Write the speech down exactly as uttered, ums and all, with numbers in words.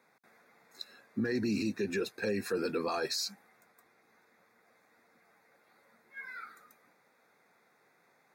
Maybe he could just pay for the device.